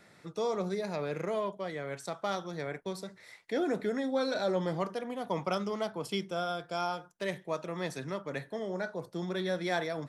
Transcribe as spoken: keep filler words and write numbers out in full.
todos los días a ver ropa y a ver zapatos y a ver cosas. Que bueno, que uno igual a lo mejor termina comprando una cosita cada tres, cuatro meses, ¿no? Pero es como una costumbre ya diaria, un